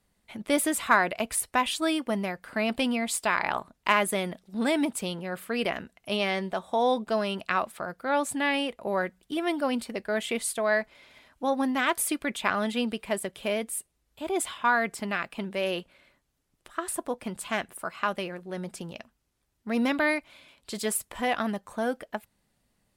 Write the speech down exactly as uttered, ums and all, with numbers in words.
This is hard, especially when they're cramping your style, as in limiting your freedom. And the whole going out for a girls' night or even going to the grocery store, well, when that's super challenging because of kids, it is hard to not convey possible contempt for how they are limiting you. Remember to just put on the cloak of